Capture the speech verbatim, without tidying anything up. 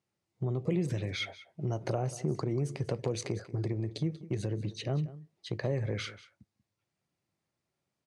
Монополіст Гриша. На трасі українських та польських мандрівників і заробітчан чекає Гриша.